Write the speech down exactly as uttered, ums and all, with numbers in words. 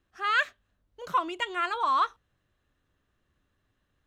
ฮะมึงของมีแต่งงานแล้วเหรอ